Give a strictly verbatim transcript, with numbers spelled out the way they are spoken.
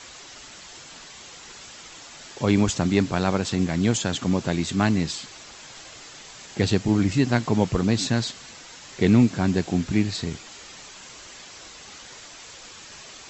Oímos también palabras engañosas como talismanes, que se publicitan como promesas que nunca han de cumplirse.